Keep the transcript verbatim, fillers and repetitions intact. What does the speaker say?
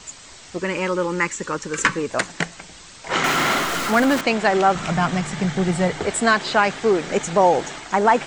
We're going to add a little Mexico to the sofrito. One of the things I love about Mexican food is that it's not shy food. It's bold. I like